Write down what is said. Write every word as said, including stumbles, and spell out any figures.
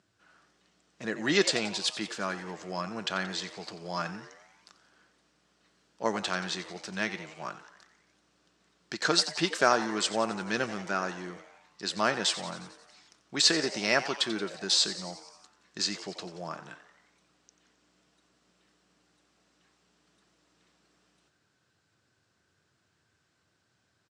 and it reattains its peak value of one when time is equal to one, or when time is equal to negative one. Because the peak value is one and the minimum value is minus one, we say that the amplitude of this signal is equal to one.